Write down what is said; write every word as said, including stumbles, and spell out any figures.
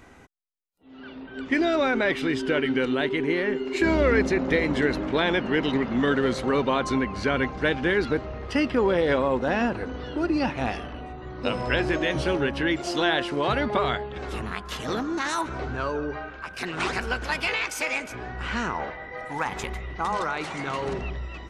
You know, I'm actually starting to like it here. Sure, it's a dangerous planet riddled with murderous robots and exotic predators, but take away all that, and what do you have? A presidential retreat slash water park. Can I kill him now? No. I can make it look like an accident. How? Ratchet. All right, no.